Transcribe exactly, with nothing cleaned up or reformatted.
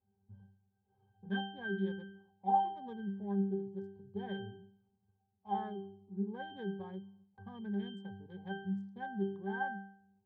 That's the idea that all of the living forms that exist today are related by common ancestors. They have descended gradually